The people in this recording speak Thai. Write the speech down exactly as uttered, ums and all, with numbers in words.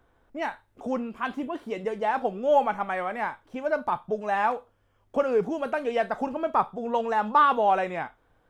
เนี่ยคุณพันทิปก็เขียนเยอะแยะผมโง่มาทำไมวะเนี่ยคิดว่าจะปรับปรุงแล้วคนอื่นพูดมาตั้งเยอะแยะแต่คุณก็ไม่ปรับปรุงโรงแรมบ้าบออะไรเนี่ย